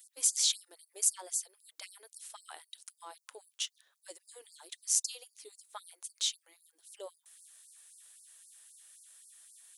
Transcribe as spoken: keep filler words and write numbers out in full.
Mister Sherman and Miss Ellison were down at the far end of the wide porch, where the moonlight was stealing through the vines and shimmering on the floor.